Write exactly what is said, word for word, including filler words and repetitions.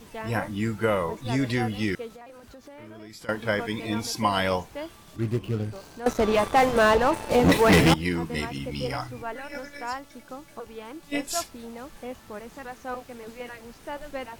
Yeah, you go. You do you. Really start typing and smile. Ridiculous. No sería tan malo. Es bueno. Maybe you, maybe me on. Su valor nostálgico o bien es fino. Es por esa razón que me hubiera gustado ver a